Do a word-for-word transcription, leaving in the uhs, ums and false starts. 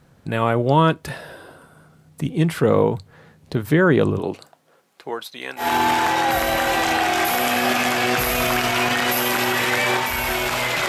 Now I want the intro to vary a little towards the end.